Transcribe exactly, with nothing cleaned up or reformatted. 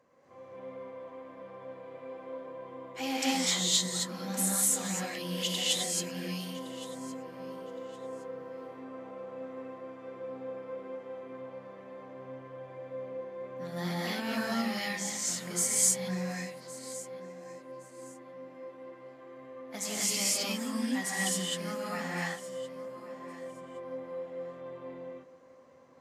Pay attention to what muscles are reached as you breathe. Let your awareness focus inwards as you stay fully present with your breath.